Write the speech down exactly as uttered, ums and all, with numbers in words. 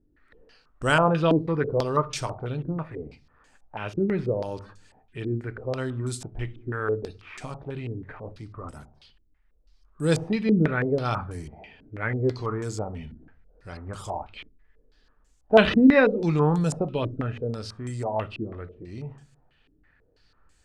Brown is also the color of chocolate and coffee. As a result, it is the color used to picture the chocolatey and coffee products. رسیدیم به رنگ قهوه‌ای، رنگ کره زمین، رنگ خاک. در خیلی از علوم مثل باستانشناسی یا آرکیولوژی